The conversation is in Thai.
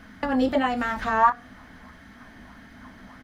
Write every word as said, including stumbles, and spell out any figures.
วันนี้เป็นอะไรมาคะ